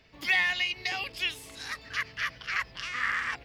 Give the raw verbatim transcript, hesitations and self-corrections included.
barely noticed.